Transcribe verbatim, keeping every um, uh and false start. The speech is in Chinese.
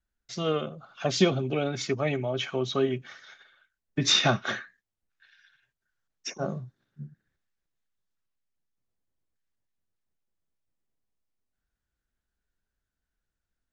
是还是有很多人喜欢羽毛球，所以被抢抢。